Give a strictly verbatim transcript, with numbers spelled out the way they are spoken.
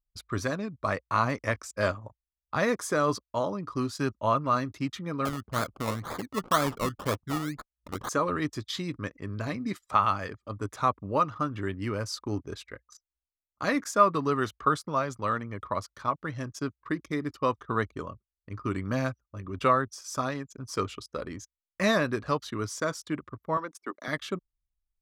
is presented by I X L. I X L's all-inclusive online teaching and learning platform simplifies EdTech needs and accelerates achievement in ninety-five of the top one hundred U S school districts. I X L delivers personalized learning across comprehensive pre-K to twelve curriculum, including math, language arts, science, and social studies, and it helps you assess student performance through action